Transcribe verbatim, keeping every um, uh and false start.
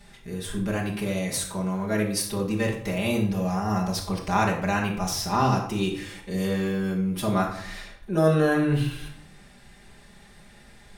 eh, sui brani che escono, magari mi sto divertendo ad ascoltare brani passati, eh, insomma non,